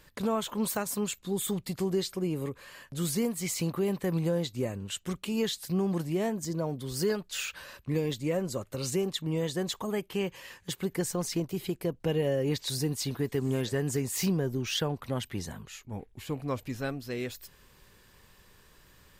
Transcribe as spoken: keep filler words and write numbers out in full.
que nós começássemos pelo subtítulo deste livro, duzentos e cinquenta milhões de anos. Porquê este número de anos e não duzentos milhões de anos ou trezentos milhões de anos? Qual é que é a explicação científica para estes duzentos e cinquenta milhões de anos em cima do chão que nós pisamos? Bom, o chão que nós pisamos é este